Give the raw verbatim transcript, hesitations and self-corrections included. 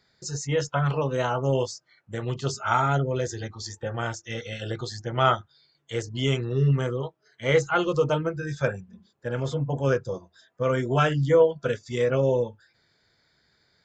Entonces sí están rodeados de muchos árboles, el ecosistema, es- eh, eh, el ecosistema es bien húmedo, es algo totalmente diferente. Tenemos un poco de todo, pero igual yo prefiero